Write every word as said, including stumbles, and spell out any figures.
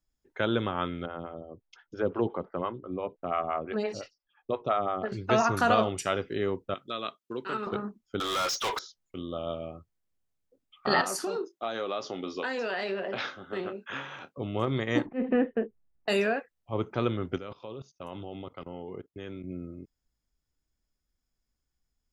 بيتكلم عن زي broker تمام، اللي هو بتاع ر اللي ماشي. هو بتاع بتاع investment بقى العقارات. ومش عارف إيه وبتاع، لا، لأ broker آه، في آه. في الstocks في ال آآ الأسهم؟ أيوه الأسهم بالضبط. أيوه، أيوه، أيوه، أيوه. المهم إيه، أيوه. هو بيتكلم من البداية خالص تمام، هُم كانوا اتنين